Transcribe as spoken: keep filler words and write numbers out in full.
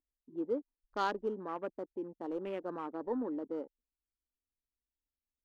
இது கார்கில் மாவட்டத்தின் தலைமையகமாகவும் உள்ளது.